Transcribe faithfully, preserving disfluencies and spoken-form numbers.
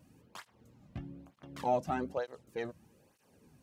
All-time favorite.